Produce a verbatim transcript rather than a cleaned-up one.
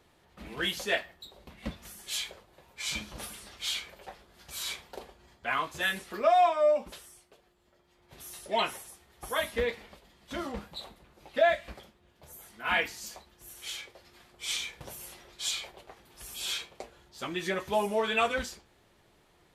Reset. Bounce and flow. One. Right kick. Two. Kick. Nice. Somebody's going to flow more than others.